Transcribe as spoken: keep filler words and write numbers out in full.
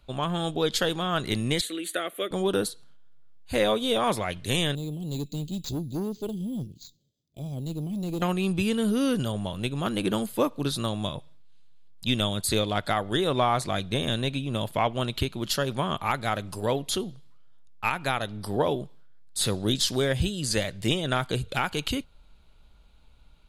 When my homeboy Trayvon initially started fucking with us, hell yeah, I was like, damn, nigga, my nigga think he too good for the homies. Oh, nigga, my nigga don't even be in the hood no more. Nigga, my nigga don't fuck with us no more. You know, until like I realized, like, damn, nigga, you know, if I want to kick it with Trayvon, I gotta grow too. I gotta grow to reach where he's at. Then I could, I could kick.